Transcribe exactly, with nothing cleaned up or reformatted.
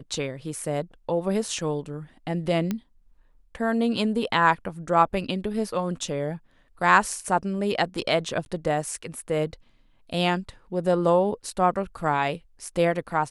chair, he said over his shoulder, and then, turning in the act of dropping into his own chair, grasped suddenly at the edge of the desk instead, and, with a low, startled cry, stared across